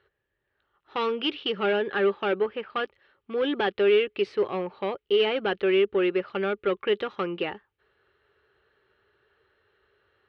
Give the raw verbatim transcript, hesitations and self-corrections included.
সংগীত শিহৰণ আৰু সৰ্বশেষত মূল বাতৰিৰ কিছু অংশ এয়াই বাতৰিৰ পৰিৱেশনৰ প্ৰকৃত সংজ্ঞা।